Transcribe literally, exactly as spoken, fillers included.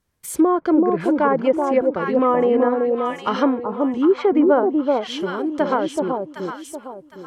अस्माकं गृहकार्यस्य परिमाणेन अहं ईषदिव श्रान्तः अस्मि।